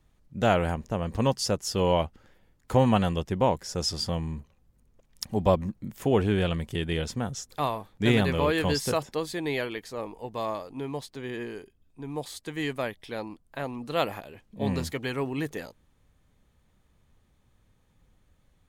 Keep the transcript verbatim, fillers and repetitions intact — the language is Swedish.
där och hämta. Men på något sätt så kommer man ändå tillbaks. Alltså som... Och bara får hur jävla mycket idéer som helst. Ja, det, är men ändå det var ju, konstigt. Vi satte oss ju ner liksom och bara, nu måste vi nu måste vi ju verkligen ändra det här. Om mm. det ska bli roligt igen.